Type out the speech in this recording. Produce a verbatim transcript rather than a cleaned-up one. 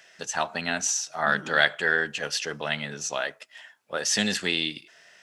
that's helping us. Our mm-hmm. director, Joe Stribling, is like, well, as soon as we